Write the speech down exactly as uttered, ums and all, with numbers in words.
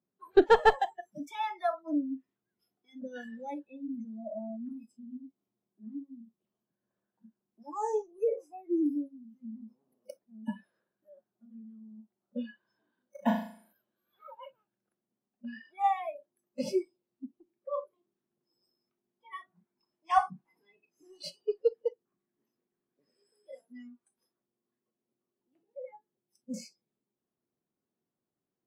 The Tan Devil and the White Angel are my team. Mm. Why we're fighting the other Yay! Get up. Nope. Get up now.